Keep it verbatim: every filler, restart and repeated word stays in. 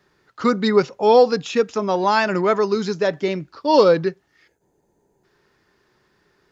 could be with all the chips on the line, and whoever loses that game could